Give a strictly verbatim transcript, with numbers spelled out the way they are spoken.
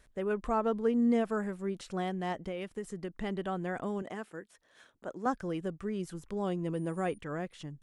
They would probably never have reached land that day if this had depended on their own efforts, but luckily the breeze was blowing them in the right direction.